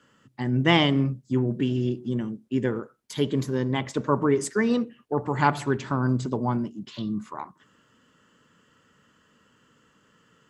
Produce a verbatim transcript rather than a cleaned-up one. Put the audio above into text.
And then you will be, you know, either taken to the next appropriate screen or perhaps return to the one that you came from.